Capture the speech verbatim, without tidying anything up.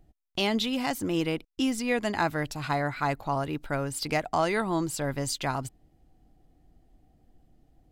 Angie has made it easier than ever to hire high-quality pros to get all your home service jobs